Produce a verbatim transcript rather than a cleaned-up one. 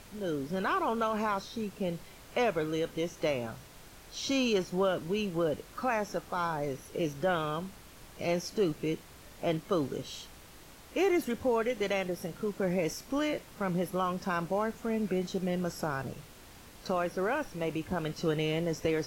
news, and I don't know how she can ever live this down. She is what we would classify as, as dumb and stupid and foolish. It is reported that Anderson Cooper has split from his longtime boyfriend, Benjamin Massani. Toys R Us may be coming to an end as they are